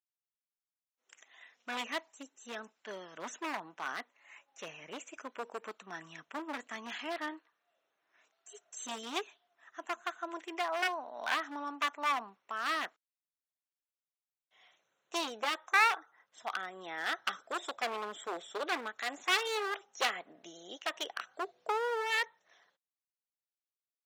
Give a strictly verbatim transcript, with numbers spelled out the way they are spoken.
Melihat Cici yang terus melompat, Cherry si kupu-kupu temannya pun bertanya heran. Cici, apakah kamu tidak lelah melompat-lompat? Tidak kok, soalnya aku suka minum susu dan makan sayur, jadi kaki aku kuat.